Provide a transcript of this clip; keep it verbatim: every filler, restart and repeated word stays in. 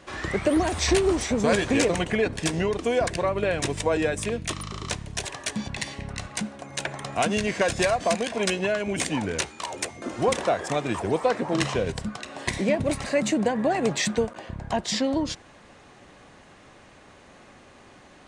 Это мы отшелушиваем. Смотрите, клетки. Это мы клетки мертвые отправляем в освояси. Они не хотят, а мы применяем усилия. Вот так, смотрите, вот так и получается. Я просто хочу добавить, что отшелушивание...